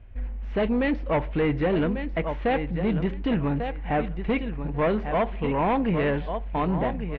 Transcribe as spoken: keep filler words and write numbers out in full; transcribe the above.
Segments of flagellum, except the distal ones, have thick whorls of long hairs on them.